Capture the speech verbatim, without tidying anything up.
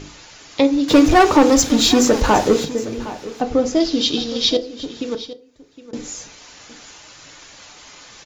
And he can tell common species apart originally, a process which initially took him months.